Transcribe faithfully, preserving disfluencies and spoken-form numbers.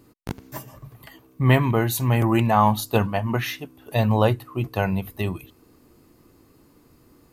Members may renounce their membership and later return if they wish.